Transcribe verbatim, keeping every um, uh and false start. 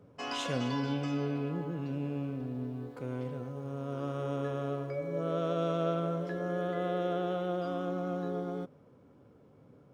Shankara